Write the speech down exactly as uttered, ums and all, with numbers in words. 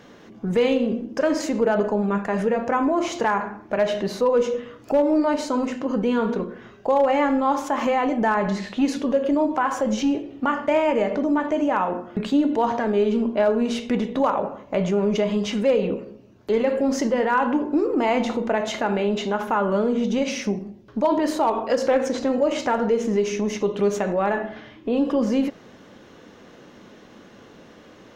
vem transfigurado como uma caveira para mostrar para as pessoas como nós somos por dentro, qual é a nossa realidade, que isso tudo aqui não passa de matéria, é tudo material. O que importa mesmo é o espiritual, é de onde a gente veio. Ele é considerado um médico praticamente na falange de Exu. Bom, pessoal, eu espero que vocês tenham gostado desses Exus que eu trouxe agora, e inclusive